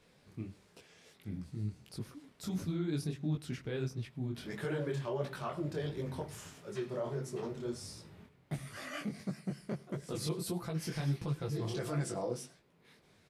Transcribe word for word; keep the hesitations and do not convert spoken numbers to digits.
Hm. Hm. Zu, zu früh ist nicht gut, zu spät ist nicht gut. Wir können mit Howard Carpendale im Kopf, also ich brauche jetzt ein anderes... Also so, so kannst du keinen Podcast machen. Stefan ist raus.